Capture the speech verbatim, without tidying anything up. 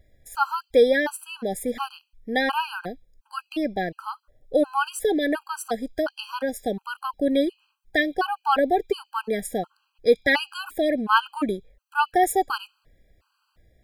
ଶହ ତେୟାଅଶୀ ମସିହାରେ ନାରାୟଣ ଗୋଟିଏ ବାଘ ଓ ମଣିଷମାନଙ୍କ ସହିତ ଏହାର ସମ୍ପର୍କକୁ ନେଇ ତାଙ୍କର ପରବର୍ତ୍ତୀ ଉପନ୍ୟାସ ଏ ଟାଇଗର ଫର ମାଲଗୁଡି ପ୍ରକାଶ କରି